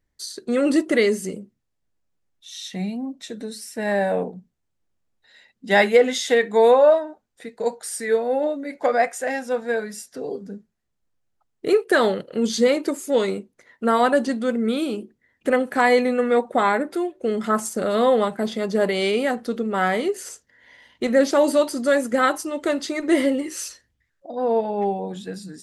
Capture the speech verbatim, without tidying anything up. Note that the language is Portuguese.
e um de treze. Gente do céu. E aí ele chegou, ficou com ciúme. Como é que você resolveu isso tudo? Então, o jeito foi, na hora de dormir, trancar ele no meu quarto com ração, a caixinha de areia, tudo mais, e deixar os outros dois gatos no cantinho deles. Oh, Jesus.